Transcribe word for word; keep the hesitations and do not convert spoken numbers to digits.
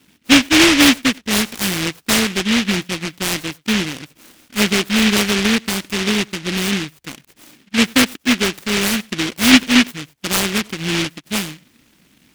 His fingers with dark eyes followed the movements of his daughter's fingers as they turned over leaf after leaf of the manuscript, with such eager curiosity and interest that I looked at him in surprise.